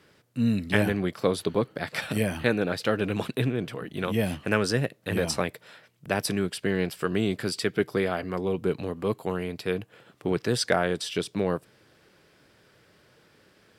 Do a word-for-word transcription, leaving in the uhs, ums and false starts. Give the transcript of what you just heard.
Mm, yeah. And then we closed the book back up. Yeah. And then I started them on inventory, you know? Yeah. And that was it. And yeah. it's like, that's a new experience for me because typically I'm a little bit more book oriented. But with this guy, it's just more